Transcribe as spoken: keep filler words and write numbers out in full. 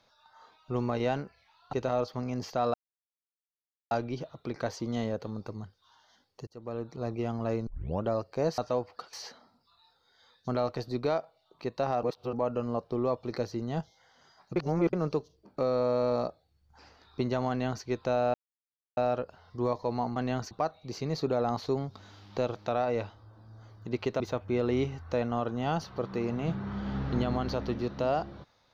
lumayan kita harus menginstal lagi aplikasinya ya teman-teman. Kita coba lagi yang lain, modal cash atau modal cash juga kita harus coba download dulu aplikasinya. Tapi mungkin untuk eh, pinjaman yang sekitar dua koma empat yang sempat di sini sudah langsung tertera ya. Jadi kita bisa pilih tenornya seperti ini, pinjaman satu juta